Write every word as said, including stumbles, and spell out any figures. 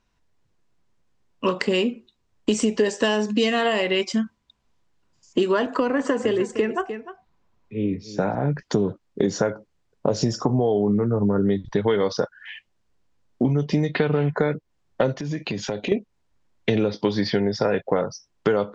Ok. ¿Y si tú estás bien a la derecha, igual corres hacia la izquierda? Exacto, exacto. Así es como uno normalmente juega. O sea, uno tiene que arrancar antes de que saque en las posiciones adecuadas. Pero